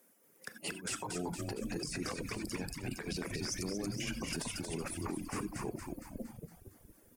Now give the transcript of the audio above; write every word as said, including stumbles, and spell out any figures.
He was called the encyclopedia because of his knowledge of the small of fruitful.